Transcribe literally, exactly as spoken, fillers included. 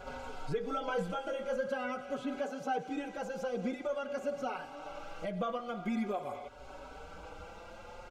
যেগুলো মাইজ ভান্ডারের কাছে চায়, আটকশির কাছে চায়, পীরের কাছে চায়, বিরি বাবার কাছে চায়। এক বাবার নাম বিরি বাবা।